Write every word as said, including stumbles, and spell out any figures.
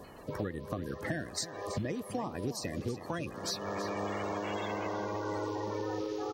separated from their parents, may fly with sandhill cranes.